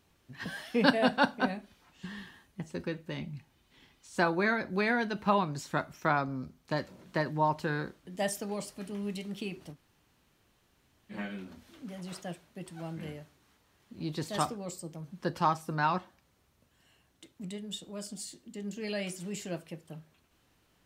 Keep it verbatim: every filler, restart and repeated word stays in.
yeah, yeah. That's a good thing. So where where are the poems from, from that, that Walter... That's the worst, but we didn't keep them. Yeah, just that bit of one there. You just That's the worst of them. To toss them out? We didn't, wasn't, didn't realise that we should have kept them.